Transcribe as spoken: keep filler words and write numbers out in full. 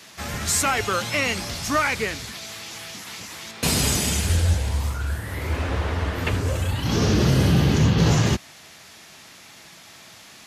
Cyber End Dragon.